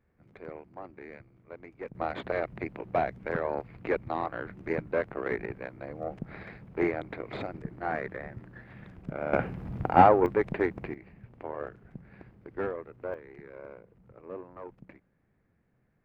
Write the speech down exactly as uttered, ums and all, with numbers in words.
until Monday, and let me get my staff people back. They're all getting honors and being decorated, and they won't be until Sunday night. And uh, I will dictate to for the girl today uh, a little note to